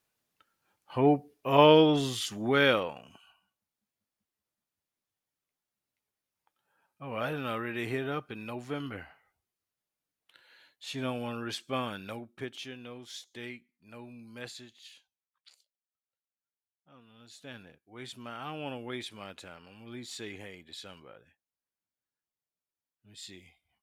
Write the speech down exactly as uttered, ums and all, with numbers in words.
Hope all's well. Oh, I didn't already hit up in November. She don't want to respond. No picture, no steak, no message. I don't understand that. Waste my. I don't want to waste my time. I'm gonna at least say hey to somebody. Let me see.